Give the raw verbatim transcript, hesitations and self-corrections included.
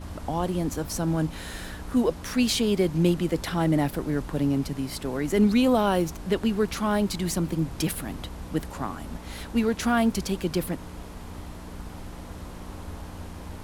audience of someone who appreciated maybe the time and effort we were putting into these stories and realized that we were trying to do something different with crime. We were trying to take a different